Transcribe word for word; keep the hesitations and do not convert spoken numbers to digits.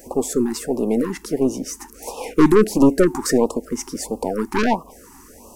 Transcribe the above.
consommation des ménages qui résiste. Et donc il est temps pour ces entreprises qui sont en retard